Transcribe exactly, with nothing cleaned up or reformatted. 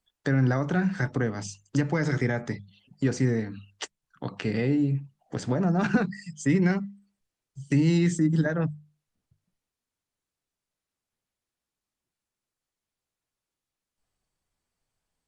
pero en la otra apruebas, ya puedes retirarte. Y yo así de, ok, pues bueno, ¿no? Sí, ¿no? Sí, sí, claro.